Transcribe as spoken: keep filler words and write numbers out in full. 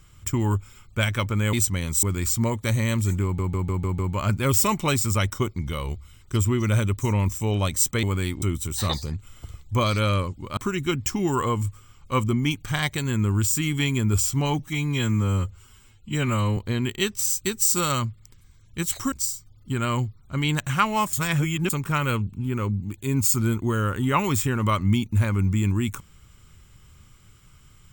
tour back up in their basement where they smoke the hams and do a bill, bill, bill, bill, bill, bill. There were some places I couldn't go because we would have had to put on full like space where they suits or something. But uh, a pretty good tour of of the meat packing and the receiving and the smoking and the, you know, and it's it's uh it's pretty, you know. I mean, how often have you know some kind of, you know, incident where you're always hearing about meat and having being recalled?